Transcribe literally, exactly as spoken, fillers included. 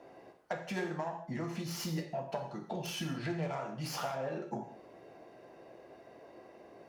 Actuellement, il officie en tant que consul général d'Israël au